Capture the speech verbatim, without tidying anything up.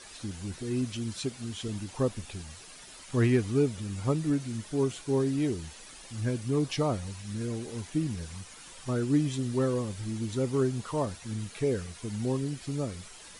with age and sickness and decrepitude. For he had lived an hundred and fourscore years, and had no child, male or female, by reason whereof he was ever in cart and care from morning to night,